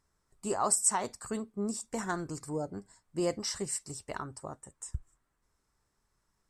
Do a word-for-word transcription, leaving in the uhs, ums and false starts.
die aus Zeitgründen nicht behandelt wurden, werden schriftlich beantwortet.